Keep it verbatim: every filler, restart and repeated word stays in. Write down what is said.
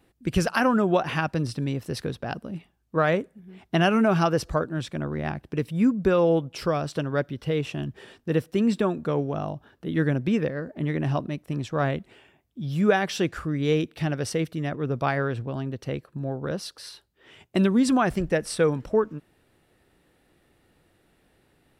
because I don't know what happens to me if this goes badly, right? Mm-hmm. And I don't know how this partner is going to react. But if you build trust and a reputation that if things don't go well, that you're going to be there and you're going to help make things right, you actually create kind of a safety net where the buyer is willing to take more risks. And the reason why I think that's so important